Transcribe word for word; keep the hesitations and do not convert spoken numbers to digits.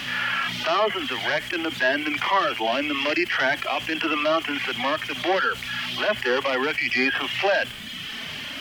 Thousands of wrecked and abandoned cars line the muddy track up into the mountains that mark the border, left there by refugees who fled.